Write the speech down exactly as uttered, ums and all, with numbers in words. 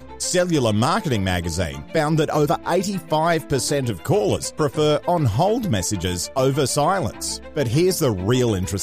Cellular Marketing Magazine found that over eighty-five percent of callers prefer on-hold messages over silence. But here's the real interesting